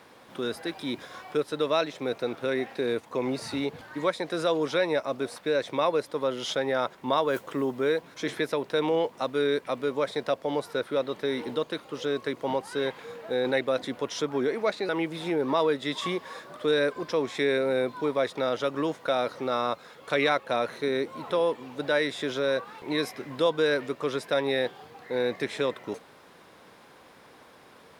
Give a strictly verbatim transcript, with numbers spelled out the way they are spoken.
turystyki. Procedowaliśmy ten projekt w komisji i właśnie te założenia, aby wspierać małe stowarzyszenia, małe kluby, przyświecał temu, aby, aby właśnie ta pomoc trafiła do, tej, do tych, którzy tej pomocy najbardziej potrzebują. I właśnie sami widzimy małe dzieci, które uczą się pływać na żaglówkach, na kajakach i to wydaje się, że jest dobre wykorzystanie tych środków.